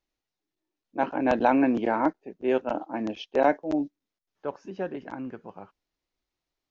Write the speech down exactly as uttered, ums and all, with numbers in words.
Nach einer langen Jagd wäre eine Stärkung doch sicherlich angebracht.